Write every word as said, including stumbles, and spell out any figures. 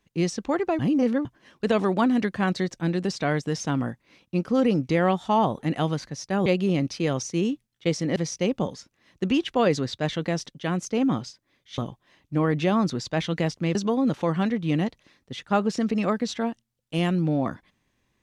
is supported by Rainmaker, with over one hundred concerts under the stars this summer, including Daryl Hall and Elvis Costello, Shaggy and T L C, Jason Eva Staples, The Beach Boys with special guest John Stamos, Shlo, Nora Jones with special guest Mavis Bull and the four hundred Unit, the Chicago Symphony Orchestra, and more.